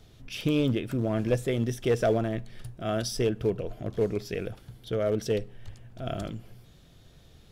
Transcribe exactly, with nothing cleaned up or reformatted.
change if you want. Let's say in this case I want to uh, sale total or total sale. So I will say um,